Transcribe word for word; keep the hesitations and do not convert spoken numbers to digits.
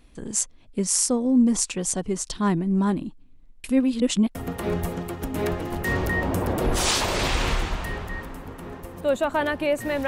is sole mistress of his time and money. Toshakhana case में